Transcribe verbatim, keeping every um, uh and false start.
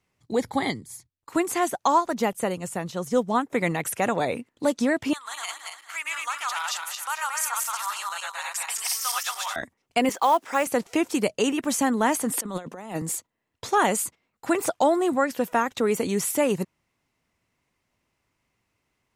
with Quince. Quince has all the jet-setting essentials you'll want for your next getaway, like European linen, premium luggage options, buttery Italian leather bags, and so much more. And is all priced at fifty to eighty percent less than similar brands. Plus, Quince only works with factories that use safe